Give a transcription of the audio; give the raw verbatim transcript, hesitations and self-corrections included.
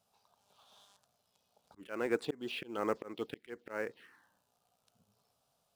জানা গেছে বিশ্বের নানা প্রান্ত থেকে প্রায়